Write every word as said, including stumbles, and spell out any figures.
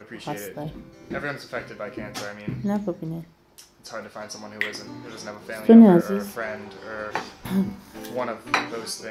appreciate Hasta. it. Everyone's affected by cancer. I mean, ne yapabilir? It's hard to find someone who isn't, who doesn't have a family member or a friend or one of those things.